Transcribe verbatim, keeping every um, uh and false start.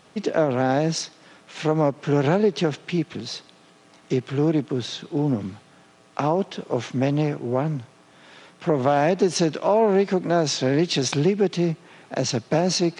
it arise from a plurality of peoples, e pluribus unum, out of many one, provided that all recognize religious liberty as a basic